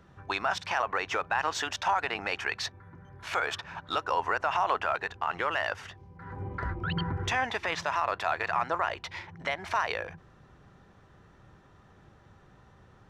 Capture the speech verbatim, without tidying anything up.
We must calibrate your battlesuit's targeting matrix. First, look over at the holo-target on your left. Turn to face the holo-target on the right, then fire.